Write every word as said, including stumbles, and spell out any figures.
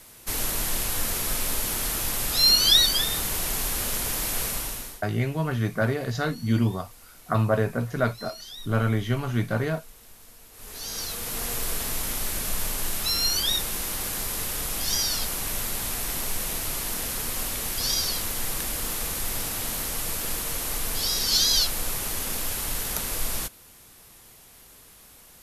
La llengua majoritària és el ioruba, amb varietats dialectals. La religió majoritària